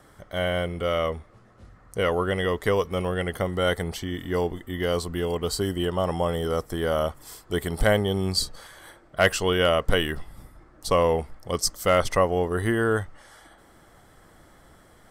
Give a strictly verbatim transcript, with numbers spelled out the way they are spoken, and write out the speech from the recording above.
and uh, yeah, we're gonna go kill it, and then we're gonna come back, and she, you'll, you guys will be able to see the amount of money that the uh, the companions actually uh, pay you. So let's fast travel over here.